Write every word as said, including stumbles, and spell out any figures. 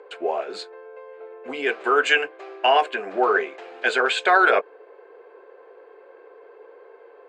was, we at Virgin often worry as our startup